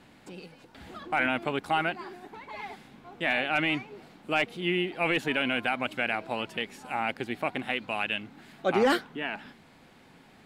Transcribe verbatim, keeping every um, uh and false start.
I don't know, probably climate. Yeah, I mean, like, you obviously don't know that much about our politics because uh, we fucking hate Biden. Oh, do uh, you? Yeah.